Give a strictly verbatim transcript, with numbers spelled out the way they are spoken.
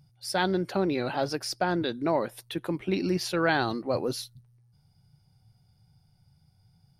San Antonio has expanded north to completely surround what was